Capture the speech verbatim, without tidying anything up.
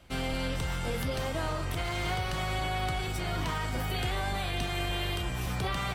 Is it okay to have the feeling that